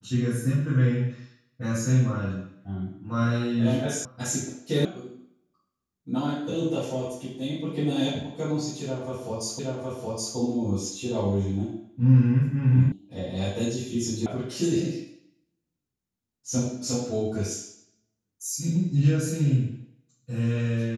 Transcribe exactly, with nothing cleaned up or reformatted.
Chega sempre vem essa imagem. Ah. É, Mas mas assim, porque não é tanta foto que tem, porque na época não se tirava fotos tirava fotos como se tira hoje, né. Uhum, uhum. É é até difícil de porque são são poucas. Sim, e assim, eh